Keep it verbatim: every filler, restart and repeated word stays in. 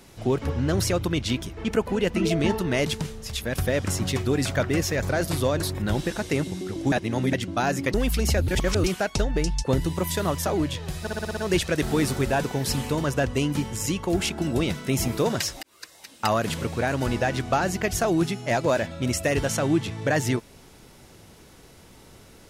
corpo, não se automedique e procure atendimento médico. Se tiver febre, sentir dores de cabeça e atrás dos olhos, não perca tempo. Procure uma unidade básica de um influenciador que deve orientar tão bem quanto um profissional de saúde. Não deixe para depois o cuidado com os sintomas da dengue, zika ou chikungunya. Tem sintomas? A hora de procurar uma unidade básica de saúde é agora. Ministério da Saúde, Brasil.